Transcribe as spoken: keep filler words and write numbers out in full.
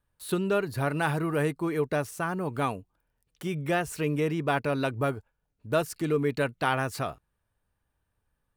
सुन्दर झरनाहरू रहेको एउटा सानो गाउँ किग्गा शृङ्गेरीबाट लगभग दस किलोमिटर टाढा छ।